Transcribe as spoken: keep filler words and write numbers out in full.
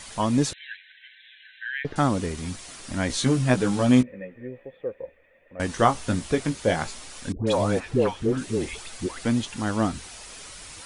On this accommodating, and I soon had them running in a beautiful circle, when I dropped them thick and fast until I had killed thirty-eight, which finished my run.